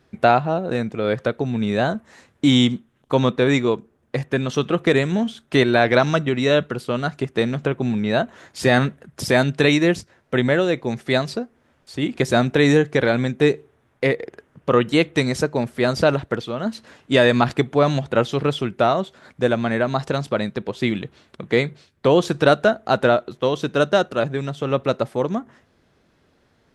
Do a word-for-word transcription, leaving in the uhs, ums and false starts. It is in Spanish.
ventaja dentro de esta comunidad y como te digo, este, nosotros queremos que la gran mayoría de personas que estén en nuestra comunidad sean, sean traders primero de confianza, ¿sí? Que sean traders que realmente eh, proyecten esa confianza a las personas y además que puedan mostrar sus resultados de la manera más transparente posible, ¿ok? Todo se trata a tra- todo se trata a través de una sola plataforma